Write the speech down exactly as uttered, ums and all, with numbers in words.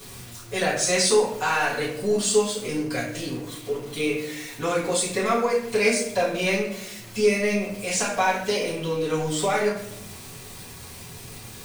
el acceso a recursos educativos, porque los ecosistemas web tres también tienen esa parte en donde los usuarios